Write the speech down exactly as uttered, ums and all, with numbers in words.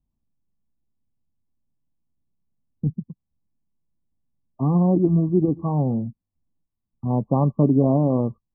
हाँ ये मूवी देखा हूँ। हाँ चांद फट गया है और